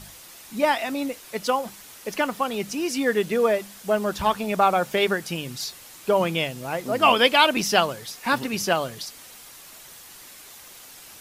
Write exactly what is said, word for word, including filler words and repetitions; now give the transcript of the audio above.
Yeah, I mean, it's all it's kind of funny. It's easier to do it when we're talking about our favorite teams going in, right? Like, mm-hmm. oh, they got to be sellers, have mm-hmm. to be sellers.